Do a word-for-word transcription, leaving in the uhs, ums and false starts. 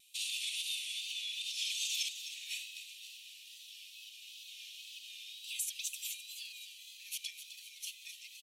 Wie hast du mich gefunden? Heftig hat geholfen, in die